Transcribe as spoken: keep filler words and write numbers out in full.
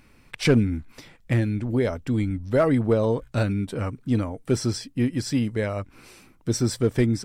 and we are doing very well. And, um, you know, this is, you, you see, where this is the things